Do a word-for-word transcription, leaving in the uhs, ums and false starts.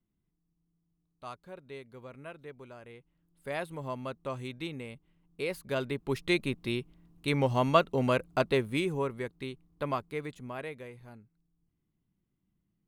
ਤਾਖਰ ਦੇ ਗਵਰਨਰ ਦੇ ਬੁਲਾਰੇ ਫੈਜ਼ ਮੁਹੰਮਦ ਤੌਹੀਦੀ ਨੇ ਇਸ ਗੱਲ ਦੀ ਪੁਸ਼ਟੀ ਕੀਤੀ ਕਿ ਮੁਹੰਮਦ ਉਮਰ ਅਤੇ ਵੀਹ ਹੋਰ ਵਿਅਕਤੀ ਧਮਾਕੇ ਵਿੱਚ ਮਾਰੇ ਗਏ ਹਨ।